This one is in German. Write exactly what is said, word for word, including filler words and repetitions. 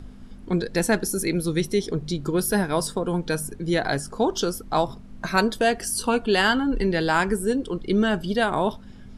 Und deshalb ist es eben so wichtig und die größte Herausforderung, dass wir als Coaches auch Handwerkszeug lernen, in der Lage sind und immer wieder auch